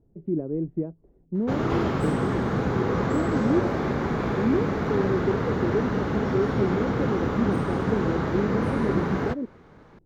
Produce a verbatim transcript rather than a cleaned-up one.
Filadelfia no es